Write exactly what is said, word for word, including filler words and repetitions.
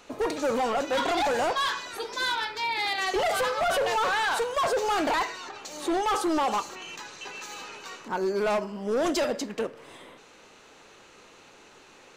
கூட்டிட்டு வருவோம் பெட்ரூம் குள்ள சும்மா வந்து சும்மா சும்மா சும்மா சும்மான்ற சும்மா சும்மாவா நல்லா மூஞ்ச வச்சுக்கிட்டு